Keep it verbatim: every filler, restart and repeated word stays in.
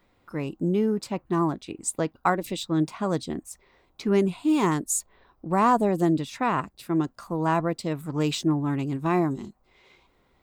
integrate new technologies like artificial intelligence to enhance rather than detract from a collaborative relational learning environment.